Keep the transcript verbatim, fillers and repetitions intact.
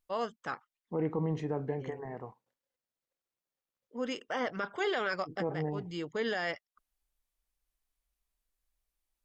volta. O ricominci dal bianco e eh, nero uri- eh, ma quella è una cosa, e eh, beh, torni. oddio, quella è,